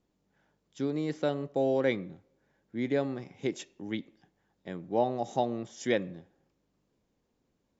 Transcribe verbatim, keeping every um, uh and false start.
Junie Sng Poh Leng, William H Read and Wong Hong Suen